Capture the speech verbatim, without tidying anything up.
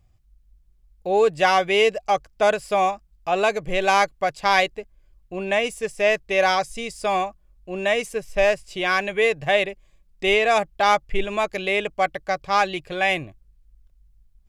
ओ जावेद अख्तरसँ अलग भेलाक पछाति उन्नैस सए तेरासी सँ उन्नैस सए छिआनबे धरि तेरहटा फिल्मक लेल पटकथा लिखलनि।